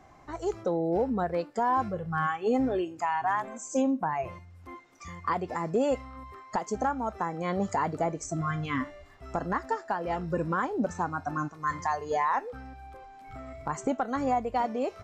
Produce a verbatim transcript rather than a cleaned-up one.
Setelah itu mereka bermain lingkaran simpai. Adik-adik, Kak Citra mau tanya nih ke adik-adik semuanya. Pernahkah kalian bermain bersama teman-teman kalian? Pasti pernah ya adik-adik?